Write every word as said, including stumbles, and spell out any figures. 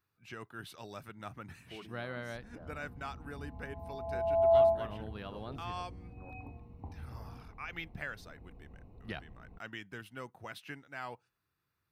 Joker's eleven nominations. Right, right, right. That I've not really paid full attention to Best Picture. On all the other ones. Um, I mean, Parasite would be, would yeah. be mine. I mean, there's no question. Now,